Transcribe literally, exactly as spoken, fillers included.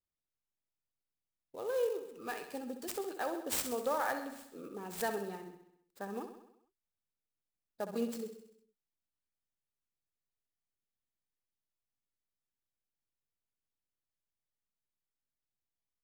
والله ما كانوا بيتصلوا في الأول، بس الموضوع قل ف- مع الزمن يعني. فاهمة؟ طب وانتي؟